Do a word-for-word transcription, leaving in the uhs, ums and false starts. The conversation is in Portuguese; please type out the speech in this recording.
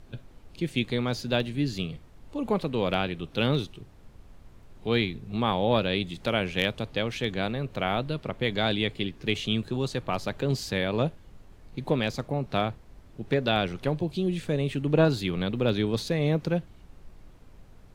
que fica em uma cidade vizinha. Por conta do horário e do trânsito, foi uma hora aí de trajeto até eu chegar na entrada para pegar ali aquele trechinho que você passa a cancela e começa a contar o pedágio, que é um pouquinho diferente do Brasil, né? Do Brasil você entra,